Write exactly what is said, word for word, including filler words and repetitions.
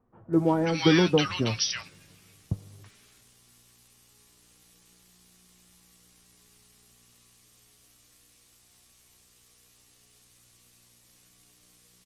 Le moyen de l'eau d'onction.